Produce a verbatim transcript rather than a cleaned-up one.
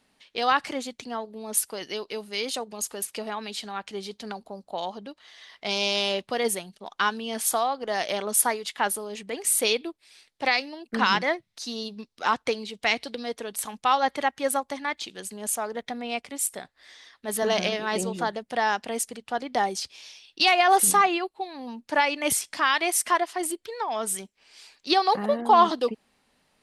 Eu acredito em algumas coisas, eu, eu vejo algumas coisas que eu realmente não acredito, não concordo. É, por exemplo, a minha sogra, ela saiu de casa hoje bem cedo para ir num Uhum. cara que atende perto do metrô de São Paulo, é terapias alternativas. Minha sogra também é cristã, mas ela Aham, é mais entendi. voltada para para a espiritualidade. E aí ela Sim. saiu com para ir nesse cara, e esse cara faz hipnose. E eu não Ah, concordo